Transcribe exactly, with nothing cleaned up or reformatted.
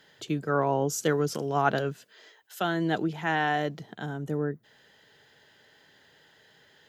two girls. There was a lot of fun that we had. Um, there were